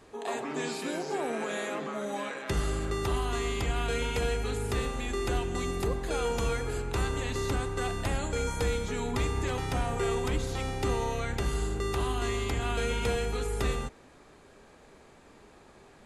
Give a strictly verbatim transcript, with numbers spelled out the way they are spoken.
É tesão ou é amor? Ai, ai, ai, você me dá muito calor. A minha chata é um incêndio e teu pau é o extintor. Ai, ai, ai, você...